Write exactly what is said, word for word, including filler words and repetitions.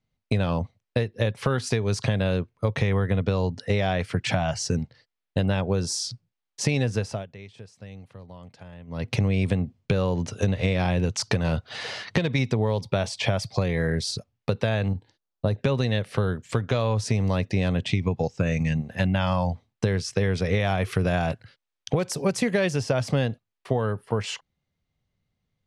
you know, at, at first it was kind of, okay, we're going to build A I for chess. And, and that was seen as this audacious thing for a long time. Like, can we even build an A I that's going to, going to beat the world's best chess players? But then like building it for, for Go seemed like the unachievable thing. And, and now there's, there's A I for that. What's, what's your guys' assessment for, for